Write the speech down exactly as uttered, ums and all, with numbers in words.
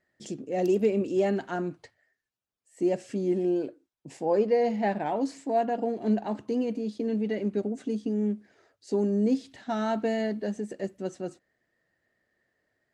Ich erlebe im Ehrenamt sehr viel Freude, Herausforderung und auch Dinge, die ich hin und wieder im Beruflichen so nicht habe. Das ist etwas, was